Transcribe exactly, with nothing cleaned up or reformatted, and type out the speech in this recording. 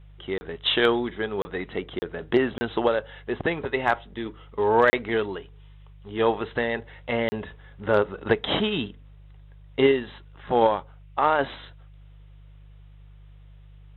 care of their children, whether they take care of their business or whatever. There's things that they have to do regularly. You understand? And the the key is for us